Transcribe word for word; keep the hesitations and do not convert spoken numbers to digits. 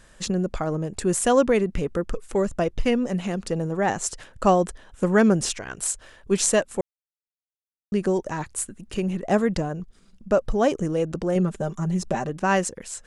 in the Parliament to a celebrated paper put forth by Pym and Hampden and the rest, called the Remonstrance, which set forth legal acts that the king had ever done, but politely laid the blame of them on his bad advisers.